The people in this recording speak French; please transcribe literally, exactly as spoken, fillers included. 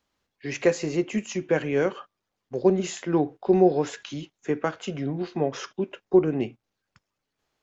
Jusqu'à ses études supérieures, Bronisław Komorowski fait partie du mouvement scout polonais.